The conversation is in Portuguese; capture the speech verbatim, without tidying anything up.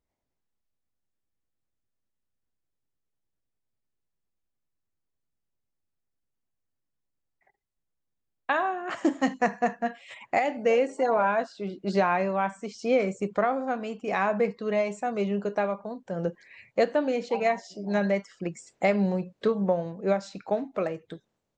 Ah, é desse eu acho, já eu assisti esse, provavelmente a abertura é essa mesmo que eu estava contando. Eu também cheguei a assistir na Netflix, é muito bom, eu achei completo.